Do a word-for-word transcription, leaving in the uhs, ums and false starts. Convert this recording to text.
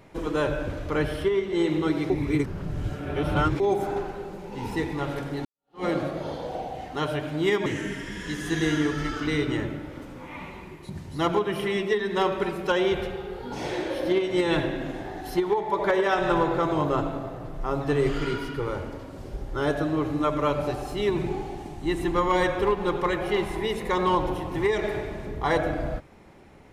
Господа, прощение многих грехов и всех наших недостоинств, наших немощей, исцеления и укрепления. На будущей неделе нам предстоит чтение всего покаянного канона Андрея Критского. На это нужно набраться сил. Если бывает трудно прочесть весь канон в четверг, а это